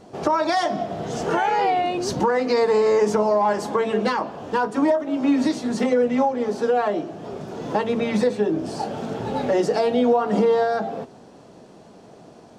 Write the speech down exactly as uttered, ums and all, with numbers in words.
Try again. Spring. Spring it is. All right, spring it. Now, now, do we have any musicians here in the audience today? Any musicians? Is anyone here